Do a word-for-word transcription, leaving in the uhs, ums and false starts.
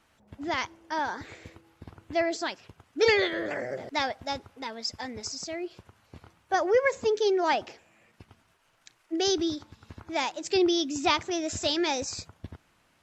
that uh there was like that that that was unnecessary. But we were thinking like maybe that it's going to be exactly the same as